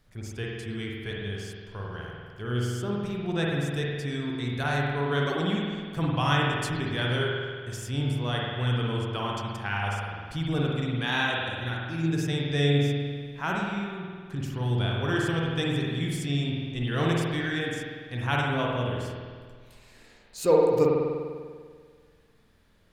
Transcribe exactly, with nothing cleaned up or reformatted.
can stick to a fitness program. There are some people that can stick to a diet program, but when you combine the two together, it seems like one of the most daunting tasks. People end up getting mad that you're not eating the same things. How do you control that? What are some of the things that you've seen in your own experience, and how do you help others? So